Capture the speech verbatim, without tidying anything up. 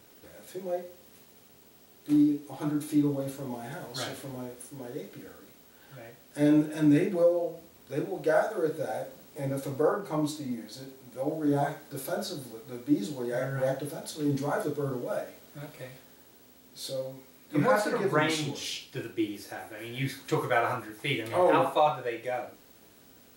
bath. It might be a hundred feet away from my house right. or from my from my apiary. Right. And and they will they will gather at that, and if a bird comes to use it, they'll react defensively. The bees will react, right. react defensively and drive the bird away. Okay. So. And what sort of range do the bees have? I mean, you talk about a hundred feet. I mean, oh, how far do they go?